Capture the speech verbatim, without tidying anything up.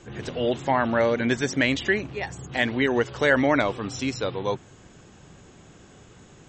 It's Old Farm Road, and is this Main Street? Yes. And we're with Claire Morneau from CISA, the local